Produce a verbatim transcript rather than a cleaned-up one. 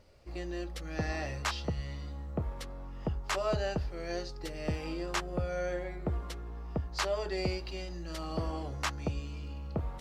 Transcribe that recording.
An impression for the first day of work, so they can know